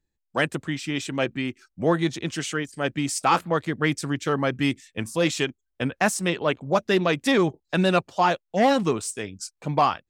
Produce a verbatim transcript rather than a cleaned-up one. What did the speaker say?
rent appreciation might be, mortgage interest rates might be, stock market rates of return might be, inflation, and estimate like what they might do, and then apply all those things combined.